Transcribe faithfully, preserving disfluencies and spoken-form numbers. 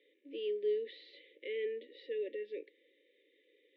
the loose end so it doesn't